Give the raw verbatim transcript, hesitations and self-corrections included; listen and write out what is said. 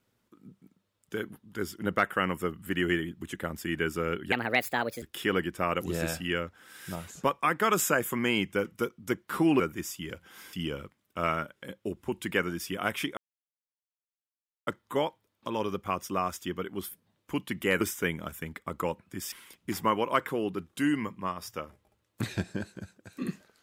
there, there's in the background of the video here, which you can't see, there's a Yamaha Revstar, which is a killer guitar that was yeah. this year. Nice. But I gotta say, for me, the the, the cooler this year, year uh, or put together this year, actually, I got a lot of the parts last year, but it was put together. This thing I think I got this is my what I call the Doom Master.